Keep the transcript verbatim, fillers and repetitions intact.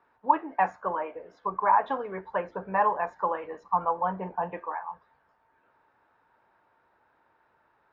Wooden escalators were gradually replaced with metal escalators on the London Underground.